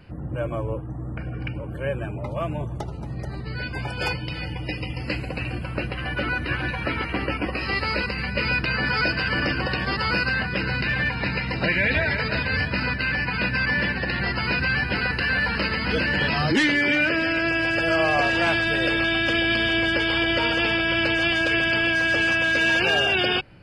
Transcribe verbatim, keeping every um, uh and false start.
Premalo okrenemo ovamo. Ajde, ajde!